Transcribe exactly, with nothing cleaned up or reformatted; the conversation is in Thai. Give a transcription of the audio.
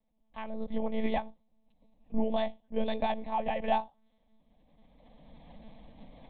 อ่านหนังสือพิมพ์วันนี้หรือยังรู้ไหมเรื่องรายการข่าวใหญ่ไปแล้ว